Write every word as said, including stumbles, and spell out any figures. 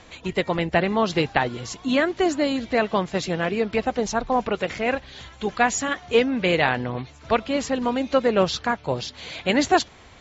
y te comentaremos detalles. Y antes de irte al concesionario, empieza a pensar cómo proteger tu casa en verano, porque es el momento de los cacos. En estas